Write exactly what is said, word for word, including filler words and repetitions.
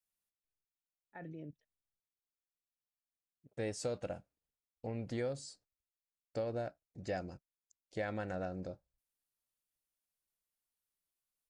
Ardiente. De Sotra, un dios toda llama, que ama nadando.